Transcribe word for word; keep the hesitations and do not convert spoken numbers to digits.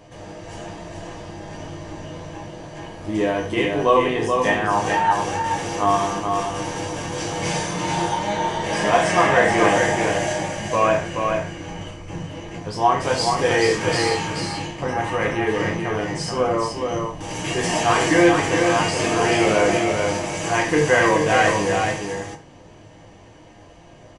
The uh, gate yeah, below me is below down. down. Um, um, so that's not very good. Very good. But but as long as I stay, stay pretty much right here, they're gonna come in slow. slow. This is not good because I'm still reload, and I could very well die here.